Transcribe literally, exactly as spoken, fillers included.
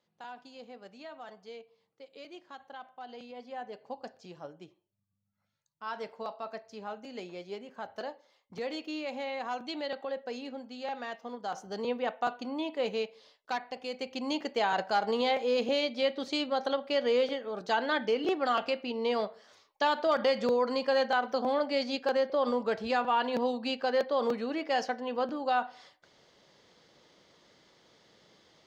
ਤਾਂ ਕਿ ਇਹ ਵਧੀਆ ਬਣ ਜੇ। ਤੇ ਇਹਦੀ ਖਾਤਰ ਆਪਾਂ ਲਈ ਹੈ ਜੀ ਆ ਦੇਖੋ ਕੱਚੀ ਹਲਦੀ। ਆ ਦੇਖੋ ਆਪਾਂ ਕੱਚੀ ਹਲਦੀ ਲਈ ਹੈ ਜੀ ਇਹਦੀ ਖਾਤਰ, ਜਿਹੜੀ ਕਿ ਇਹ ਹਲਦੀ ਮੇਰੇ ਕੋਲੇ ਪਈ ਹੁੰਦੀ ਹੈ। ਮੈਂ ਤੁਹਾਨੂੰ ਦੱਸ ਦਿੰਦੀ ਹਾਂ ਵੀ ਆਪਾਂ ਕਿੰਨੀ ਕੁ ਇਹ ਕੱਟ ਕੇ ਤੇ ਕਿੰਨੀ ਕੁ ਤਿਆਰ ਕਰਨੀ ਹੈ। ਇਹ ਜੇ ਤੁਸੀਂ ਮਤਲਬ ਕਿ ਰੇਜ਼ ਰੋਜ਼ਾਨਾ ਡੇਲੀ ਬਣਾ ਕੇ ਪੀਂਦੇ ਹੋ ਤਾਂ ਤੁਹਾਡੇ ਜੋੜ ਨਹੀਂ ਕਦੇ ਦਰਦ ਹੋਣਗੇ ਜੀ, ਕਦੇ ਤੁਹਾਨੂੰ ਗਠੀਆ ਵਾ ਨਹੀਂ ਹੋਊਗੀ, ਕਦੇ ਤੁਹਾਨੂੰ ਯੂਰਿਕ ਐਸਿਡ ਨਹੀਂ ਵਧੂਗਾ।